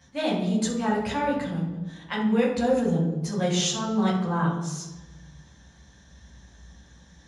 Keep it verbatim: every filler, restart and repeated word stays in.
Then he took out a currycomb and worked over them till they shone like glass.